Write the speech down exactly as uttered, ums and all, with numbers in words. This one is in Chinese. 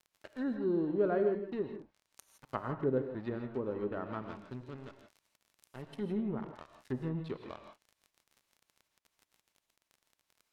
日子越来越近，反而觉得时间过得有点慢慢吞吞的。哎，距离远了，时间久了，